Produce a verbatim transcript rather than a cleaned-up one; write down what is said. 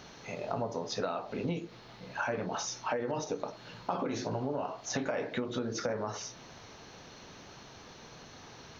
えー、Amazon セラーアプリに入れます入れますというか、アプリそのものは世界共通で使えます。